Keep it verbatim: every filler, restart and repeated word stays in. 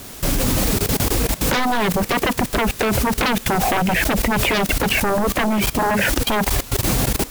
А, вот это ты просто, это вы просто уходишь отвечать, почему ты объясняешь птиц.